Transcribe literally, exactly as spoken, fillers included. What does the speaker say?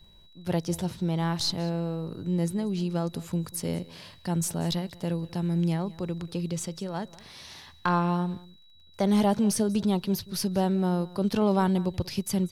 Vratislav Mynář nezneužíval tu funkci kancléře, kterou tam měl po dobu těch deseti let a ten hrad musel být nějakým způsobem kontrolován nebo podchycen